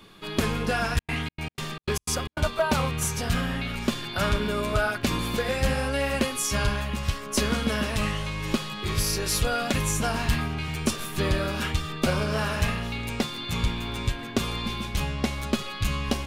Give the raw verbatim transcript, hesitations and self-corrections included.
And I, it's something about this time. I know I can feel it inside tonight. Is this what it's like to feel alive?